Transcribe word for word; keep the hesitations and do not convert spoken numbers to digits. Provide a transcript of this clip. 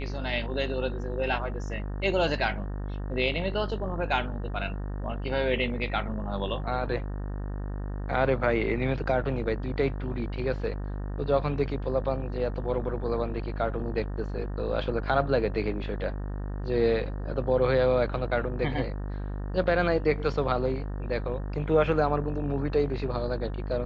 কিছু নাই, হুদাই দৌড়াইতেছে, হুদাই লাফাইতেছে, এগুলো হচ্ছে কার্টুন। কিন্তু এনিমি তো হচ্ছে কোনোভাবে কার্টুন হতে পারে না। তোমার কিভাবে এনিমিকে কার্টুন মনে হয় বলো? আরে আরে ভাই, এনিমে তো কার্টুনই ভাই, দুইটাই টুডি, ঠিক আছে। তো যখন দেখি পোলাপান যে এত বড় বড় পোলাপান দেখি কার্টুনই দেখতেছে, তো আসলে খারাপ লাগে দেখে বিষয়টা, যে এত বড় হয়েও এখনো কার্টুন দেখে। যে প্যারা নাই, দেখতেছো ভালোই দেখো, কিন্তু আসলে আমার কিন্তু মুভিটাই বেশি ভালো লাগে, ঠিক। কারণ